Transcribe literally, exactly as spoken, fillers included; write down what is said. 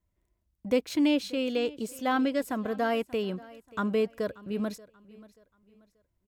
ദക്ഷിണേഷ്യയിലെ ഇസ്ലാമിക സമ്പ്രദായത്തെയും അംബേദ്കർ വിമർശിച്ചു.